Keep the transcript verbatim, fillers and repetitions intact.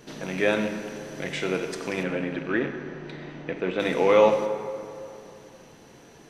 And again, make sure that it's clean of any debris. If there's any oil